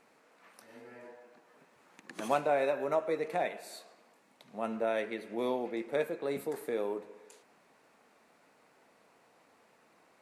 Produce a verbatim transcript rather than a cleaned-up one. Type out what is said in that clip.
And one day that will not be the case. One day his will will be perfectly fulfilled